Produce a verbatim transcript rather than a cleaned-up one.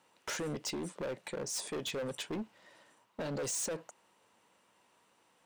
primitive like uh, sphere geometry, and I set